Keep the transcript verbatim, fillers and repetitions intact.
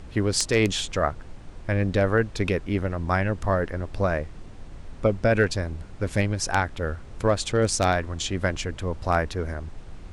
He was stage-struck, and endeavored to get even a minor part in a play. But Betterton, the famous actor, thrust her aside when she ventured to apply to him.